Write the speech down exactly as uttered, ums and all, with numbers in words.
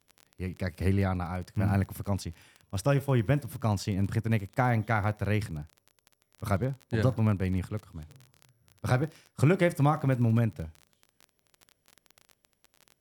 Je kijkt het hele jaar naar uit. Ik ben mm. eindelijk op vakantie. Maar stel je voor, je bent op vakantie en het begint in één keer keihard en keihard te regenen. Begrijp je? Op ja. dat moment ben je niet gelukkig mee. Begrijp je? Geluk heeft te maken met momenten.